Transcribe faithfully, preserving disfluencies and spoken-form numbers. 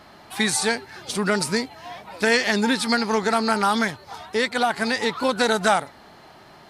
fees है students की, तो एनरिचमेंट प्रोग्राम नामे एक लाख ने इकोतेर हज़ार